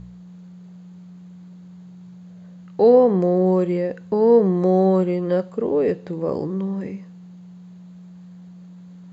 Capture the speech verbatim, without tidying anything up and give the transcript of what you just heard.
О море, о море накроет волной.